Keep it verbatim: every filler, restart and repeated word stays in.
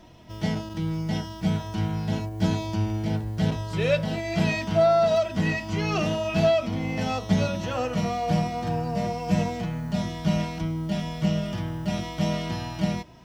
Se ti ricordi, Giulia mia, quel giorno